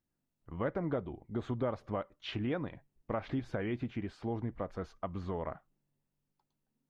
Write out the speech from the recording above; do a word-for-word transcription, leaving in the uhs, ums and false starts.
В этом году государства-члены прошли в Совете через сложный процесс обзора.